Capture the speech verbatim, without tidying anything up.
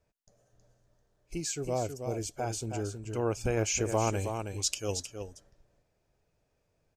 He survived, he survived but his passenger, passenger Dorothea Shivani, was killed. Was killed.